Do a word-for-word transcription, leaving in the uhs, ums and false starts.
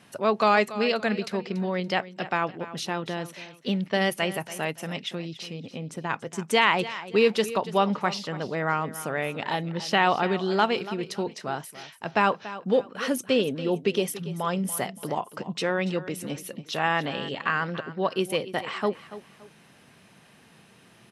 Well, guys, we are going to be talking more in depth about what Michelle does in Thursday's episode, so make sure you tune into that. But today, we have just got one question that we're answering. And Michelle, I would love it if you would talk to us about what has been your biggest mindset block during your business journey, and what is it that helped